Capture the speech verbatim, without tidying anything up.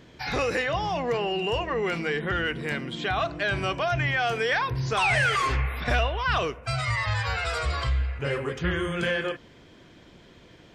They all rolled over when they heard him shout, and the bunny on the outside fell out. There were two little...